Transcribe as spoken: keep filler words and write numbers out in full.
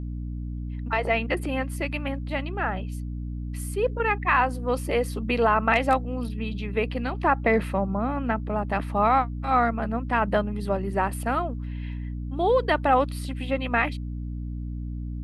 Mas ainda assim é do segmento de animais. Se por acaso você subir lá mais alguns vídeos e ver que não está performando na plataforma, não está dando visualização, muda para outros tipos de animais.